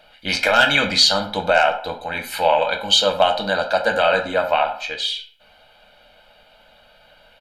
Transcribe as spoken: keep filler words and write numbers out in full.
Il cranio di Sant'Oberto con il foro è conservato nella cattedrale di Avranches.